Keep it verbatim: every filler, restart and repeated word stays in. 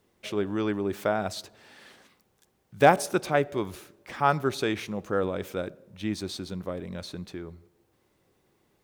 actually really, really fast. That's the type of conversational prayer life that Jesus is inviting us into.